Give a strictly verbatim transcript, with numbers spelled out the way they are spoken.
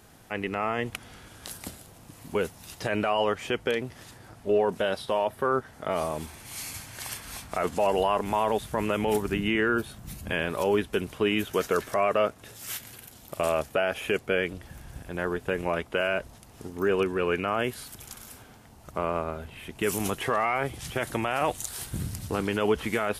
ninety-nine with ten dollar shipping or best offer. Um, I've bought a lot of models from them over the years and always been pleased with their product. Uh, fast shipping and everything like that. Really, really nice. Uh, you should give them a try. Check them out. Let me know what you guys